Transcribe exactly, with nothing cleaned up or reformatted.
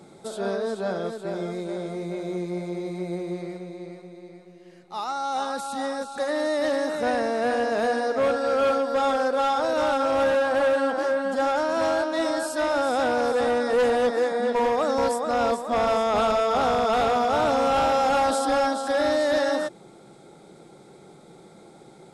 आशिक़ खैरुल वरा जाने सारे मुस्तफा